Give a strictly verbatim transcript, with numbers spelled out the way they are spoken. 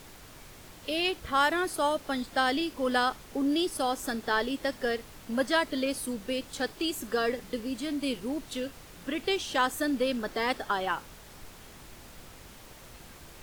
एह् ठारां सौ पंजताली कोला उन्नी सौ संताली तक्कर मझाटले सूबे छत्तीसगढ़ डिवीजन दे रूप च ब्रिटिश शासन दे मतैह्त आया।